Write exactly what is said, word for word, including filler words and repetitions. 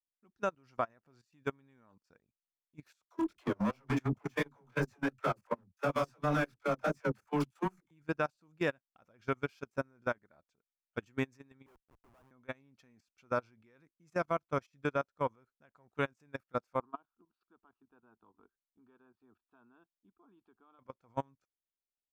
lub nadużywania pozycji dominującej. Ich skutkiem może być wykluczenie konkurencyjnych platform, zaawansowana eksploatacja twórców i wydawców gier, a także wyższe ceny dla graczy. Chodzi między innymi o stosowanie ograniczeń w sprzedaży gier i zawartości dodatkowych na konkurencyjnych platformach lub sklepach internetowych, ingerencję w ceny i politykę rabatową